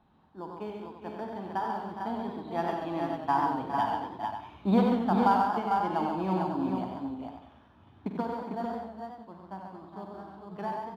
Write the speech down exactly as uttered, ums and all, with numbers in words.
lo que representa la asistencia social aquí en el estado de Zacatecas. Y es esta parte de la unión familiar. Victoria, gracias por estar con nosotros. Gracias.